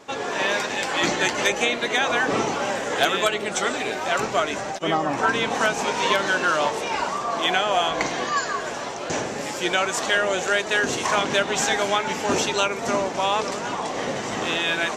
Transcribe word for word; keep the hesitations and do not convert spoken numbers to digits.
And they, they came together. Everybody contributed. Everybody. We were pretty impressed with the younger girls. You know, um, if you notice, Kara was right there. She talked to every single one before she let them throw a ball. And I